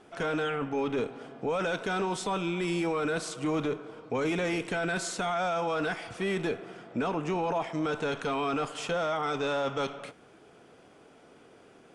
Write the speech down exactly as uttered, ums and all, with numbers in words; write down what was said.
نعبد ولك نصلي ونسجد وإليك نسعى ونحفد نرجو رحمتك ونخشى عذابك.